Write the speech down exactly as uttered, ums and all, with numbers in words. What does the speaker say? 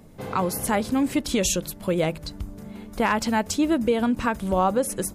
Auszeichnung für Tierschutzprojekt. Der Alternative Bärenpark Worbis ist